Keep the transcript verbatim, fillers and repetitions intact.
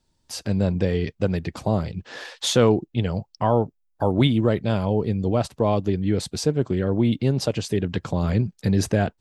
and then they then they decline. So, you know, are are we right now in the West broadly, in the U S specifically, are we in such a state of decline? And is that